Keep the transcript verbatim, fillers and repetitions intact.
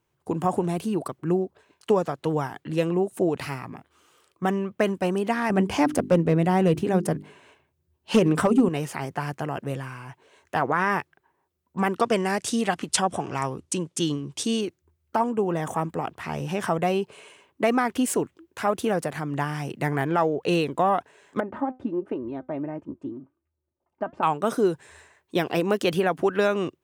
คุณพ่อคุณแม่ที่อยู่กับลูกตัวต่อตัวเลี้ยงลูกฟูลไทม์อ่ะมันเป็นไปไม่ได้มันแทบจะเป็นไปไม่ได้เลยที่เราจะเห็นเขาอยู่ในสายตาตลอดเวลาแต่ว่ามันก็เป็นหน้าที่รับผิดชอบของเราจริงๆที่ต้องดูแลความปลอดภัยให้เขาได้ได้มากที่สุดเท่าที่เราจะทำได้ดังนั้นเราเองก็มันทอดทิ้งสิ่งนี้ไปไม่ได้จริงๆกับสองก็คืออย่างไอ้เมื่อกี้ที่เราพูดเรื่อง